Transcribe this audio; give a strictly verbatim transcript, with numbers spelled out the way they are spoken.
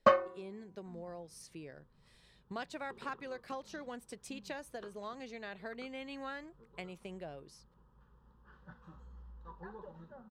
in the moral sphere. Much of our popular culture wants to teach us that as long as you're not hurting anyone, anything goes.